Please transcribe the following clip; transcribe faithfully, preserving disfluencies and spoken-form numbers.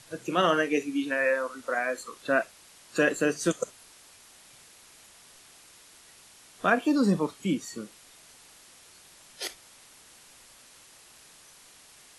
settimana non è che si dice ho ripreso, cioè, cioè se, se... ma perché tu sei fortissimo.